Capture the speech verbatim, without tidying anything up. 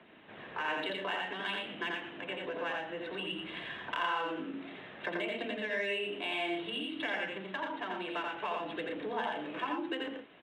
Uh, just last night, not, I guess it was last this week, um, from Dixon, Missouri, and he started himself telling me about problems with the blood. The problems with